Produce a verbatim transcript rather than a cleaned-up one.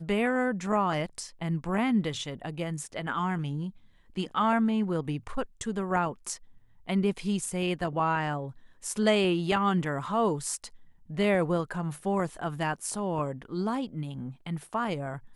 bearer draw it and brandish it against an army, the army will be put to the rout. And if he say the while, slay yonder host, there will come forth of that sword lightning and fire,